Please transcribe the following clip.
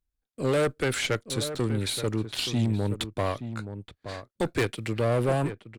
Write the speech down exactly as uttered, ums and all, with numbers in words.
Lépe však cestovní sadu tří Montpák. Opět dodávám,